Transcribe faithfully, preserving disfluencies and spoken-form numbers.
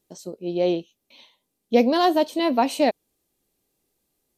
jsou i jejich. Jakmile začne vaše